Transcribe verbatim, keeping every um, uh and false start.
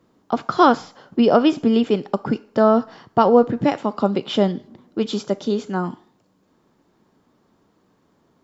of course we always believe in acquittal but were prepared for conviction which is the case now